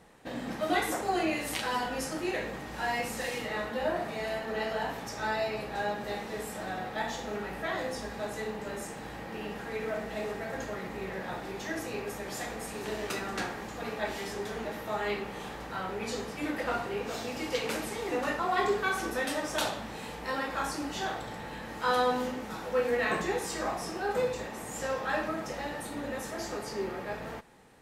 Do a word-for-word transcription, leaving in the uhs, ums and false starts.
Well, my school is uh, musical theater. I studied at AMDA, and when I left, I um, met this, uh, actually one of my friends, her cousin was the creator of the Penguin Repertory Theater out in New Jersey. It was their second season, and now after twenty-five years, we're doing a fine um, regional theater company, but we did dance and sing, and I went, oh, I do costumes, I do myself, and I costumed the show. Um, when you're an actress, you're also a waitress. So I worked at some of the best restaurants in New York.